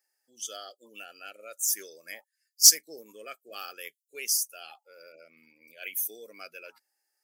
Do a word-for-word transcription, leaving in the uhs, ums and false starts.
usa una narrazione secondo la quale questa ehm, riforma della